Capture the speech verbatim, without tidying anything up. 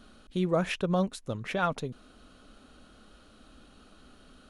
He rushed amongst them, shouting,